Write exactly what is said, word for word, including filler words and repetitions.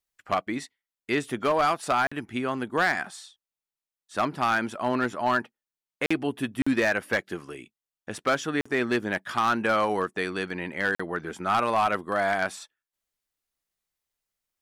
puppies is to go outside and pee on the grass. Sometimes owners aren't able to do that effectively, especially if they live in a condo or if they live in an area where there's not a lot of grass.